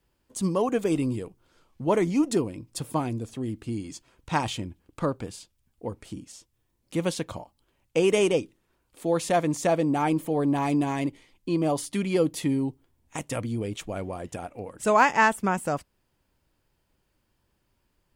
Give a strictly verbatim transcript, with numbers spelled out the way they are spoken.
What's motivating you? What are you doing to find the three P's? Passion, purpose, or peace? Give us a call. eight eight eight, four seven seven, nine four nine nine. Email studio two at W H Y Y dot org. So I asked myself,